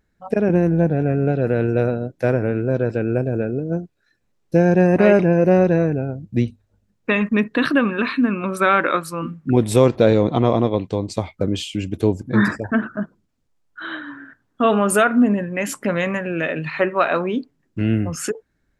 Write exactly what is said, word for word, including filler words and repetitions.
ترارارارارارارا، ترارارارارارارا، أيوة، ترارارارارارا. دي كانت متاخدة من لحن المزار أظن. موتزارت، ايوه، انا انا غلطان، صح، ده مش مش بيتهوفن، انت صح. هو موزار من الناس كمان ال- الحلوة قوي. امم. موسيقى